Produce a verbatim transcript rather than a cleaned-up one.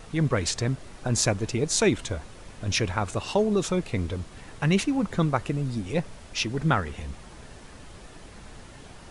He embraced him and said that he had saved her, and should have the whole of her kingdom, and if he would come back in a year, she would marry him.